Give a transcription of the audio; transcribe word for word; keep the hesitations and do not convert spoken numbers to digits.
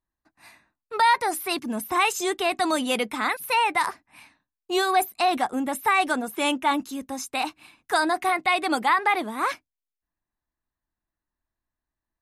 バーとステイプの最終形とも言える完成だ。ユーエスエー が生んだ最後の戦艦級として、この艦隊でも頑張るわ。